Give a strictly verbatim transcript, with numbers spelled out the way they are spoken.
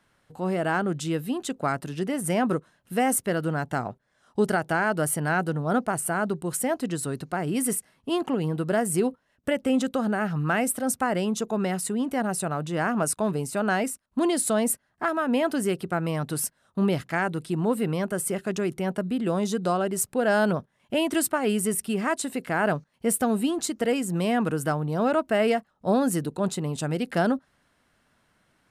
Ocorrerá no dia vinte e quatro de dezembro, véspera do Natal. O tratado, assinado no ano passado por cento e dezoito países, incluindo o Brasil, pretende tornar mais transparente o comércio internacional de armas convencionais, munições, armamentos e equipamentos, um mercado que movimenta cerca de oitenta bilhões de dólares por ano. Entre os países que ratificaram estão vinte e três membros da União Europeia, onze do continente americano,